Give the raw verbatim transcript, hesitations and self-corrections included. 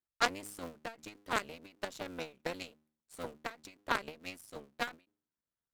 आनी सुंगटाची थाली बी तशें मेळटली सुंगटाची थाली बी सुंगटां बी